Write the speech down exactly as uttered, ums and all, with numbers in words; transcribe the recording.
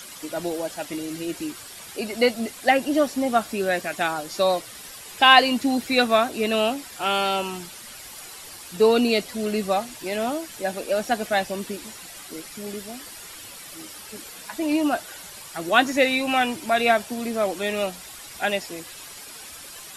about what's happening in Haiti. It, it, like, it just never feel right at all. So, call in two favor, you know. Um, donate two liver, you know. You have to, you have to sacrifice some things. Two liver. I think human. I want to say the human body have two liver, but you know, honestly.